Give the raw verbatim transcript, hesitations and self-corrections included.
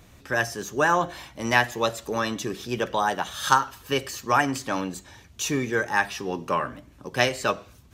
press as well, and that's what's going to heat apply the hot fix rhinestones to your actual garment. Okay, so